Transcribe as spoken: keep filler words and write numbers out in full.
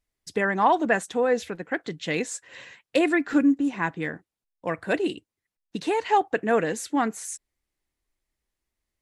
bearing all the best toys for the cryptid chase, Avery couldn't be happier. Or could he? He can't help but notice once